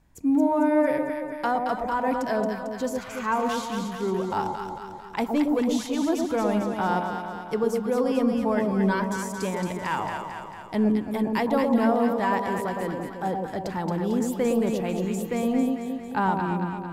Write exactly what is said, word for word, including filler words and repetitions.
It's more a, a product of just how she grew up. I think when she was growing up, it was really important not to stand out. And and I don't know if that is like a, a, a Taiwanese thing, a Chinese thing. Um,